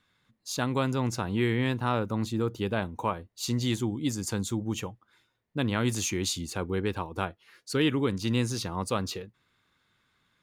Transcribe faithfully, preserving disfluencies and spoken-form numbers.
相关这种产业，因为它的东西都迭代很快，新技术一直层出不穷，那你要一直学习才不会被淘汰。所以如果你今天是想要赚钱，